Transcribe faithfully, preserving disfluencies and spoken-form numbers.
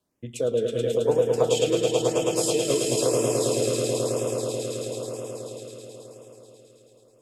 each other, and if a bullet touched you, sit out until